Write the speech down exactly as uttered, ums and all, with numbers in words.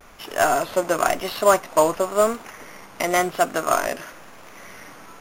uh, subdivide. Just select both of them, and then subdivide.